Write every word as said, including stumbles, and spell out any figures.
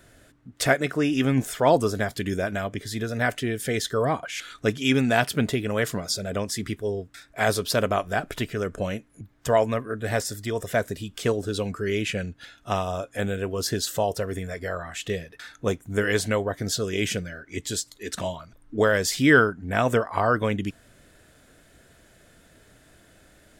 technically even Thrall doesn't have to do that now because he doesn't have to face Garrosh. Like, even that's been taken away from us, and I don't see people as upset about that particular point. Thrall never has to deal with the fact that he killed his own creation, uh, and that it was his fault, everything that Garrosh did. Like, there is no reconciliation there. It just, it's gone. Whereas here, now there are going to be